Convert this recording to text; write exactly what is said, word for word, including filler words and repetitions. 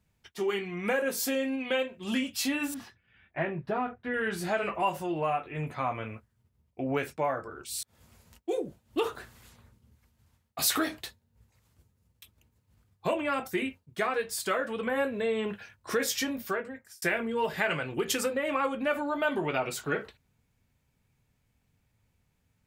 to when medicine meant leeches, and doctors had an awful lot in common with barbers. Ooh, look! A script! Homeopathy got its start with a man named Christian Frederick Samuel Hahnemann, which is a name I would never remember without a script.